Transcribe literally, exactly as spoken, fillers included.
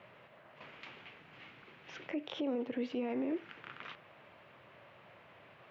С какими друзьями?